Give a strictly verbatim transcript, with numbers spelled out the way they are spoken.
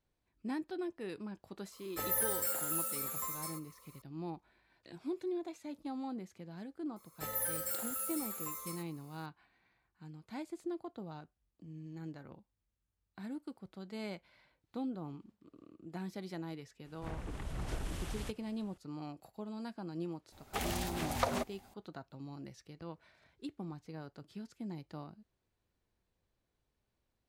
なんとなく、まあ、今年行こうと思っている場所があるんですけれども、本当に私最近思うんですけど、歩くのとかって気をつけないといけないのは、あの大切なことはなんだろう、歩くことでどんどん断捨離じゃないですけど、物理的な荷物も心の中の荷物とかそういうものを変えていくことだと思うんですけど、一歩間違うと気をつけないと